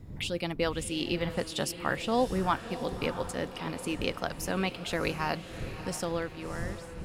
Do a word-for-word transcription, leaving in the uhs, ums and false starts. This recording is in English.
actually going to be able to see, even if it's just partial, we want people to be able to kind of see the eclipse. So making sure we had the solar viewers.